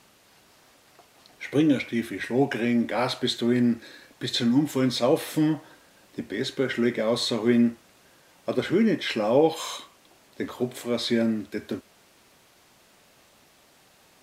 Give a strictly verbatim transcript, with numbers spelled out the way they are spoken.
Springerstiefel, Schlagring, Gaspistolen, bis zum Umfallen saufen, die Baseballschläge rausholen, oder schön mit Schlauch den Kopf rasieren,